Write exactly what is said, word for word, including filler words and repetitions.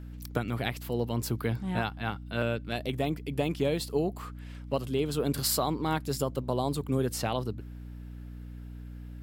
Ik ben het nog echt volop aan het zoeken. Ja. Ja, ja. Uh, ik, denk, ik denk juist ook, wat het leven zo interessant maakt, is dat de balans ook nooit hetzelfde blijft.